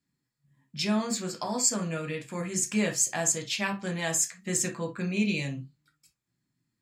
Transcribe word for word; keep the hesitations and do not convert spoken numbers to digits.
Jones was also noted for his gifts as a Chaplin-esque physical comedian.